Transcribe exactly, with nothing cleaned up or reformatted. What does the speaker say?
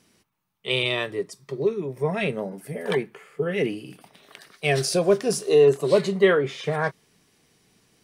And it's blue vinyl, very pretty. And so what this is, the Legendary Shack